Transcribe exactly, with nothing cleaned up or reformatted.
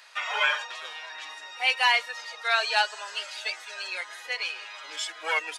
Hey guys, this is your girl Yaga Monique, straight from New York City. And it's your boy, Mister